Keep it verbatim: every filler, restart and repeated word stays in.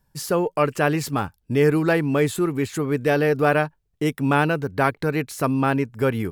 उन्नाइस सौ अठचालिसमा नेहरूलाई मैसूर विश्वविद्यालयद्वारा एक मानद डाक्टरेट सम्मानित गरियो।